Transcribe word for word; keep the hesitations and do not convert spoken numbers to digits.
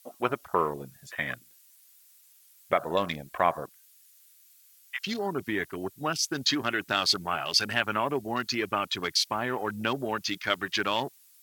with a pearl in his hand. Babylonian proverb. If you own a vehicle with less than two hundred thousand miles and have an auto warranty about to expire or no warranty coverage at all,